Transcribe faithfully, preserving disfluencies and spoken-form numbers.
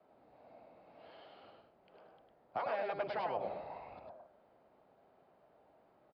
I'm going to end up in trouble.